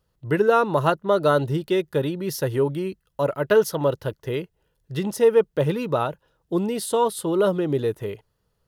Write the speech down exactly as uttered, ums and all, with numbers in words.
बिड़ला महात्मा गांधी के करीबी सहयोगी और अटल समर्थक थे, जिनसे वे पहली बार उन्नीस सौ सोलह में मिले थे।